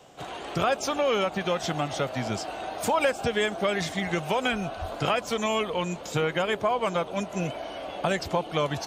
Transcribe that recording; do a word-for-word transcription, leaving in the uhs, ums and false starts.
drei zu null hat die deutsche Mannschaft dieses vorletzte W M-Quali-Spiel gewonnen. drei zu null und äh, Gary Pauband hat unten Alex Popp, glaube ich,